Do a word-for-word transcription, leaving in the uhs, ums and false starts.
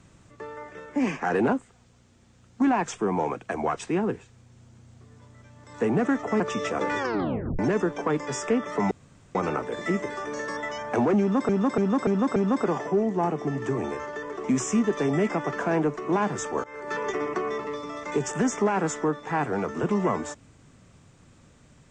Had enough? Relax for a moment and watch the others. They never quite touch each other, never quite escape from one another either. And when you look, you look, you look, you look, you look at a whole lot of them doing it, you see that they make up a kind of lattice work. It's this lattice work pattern of little lumps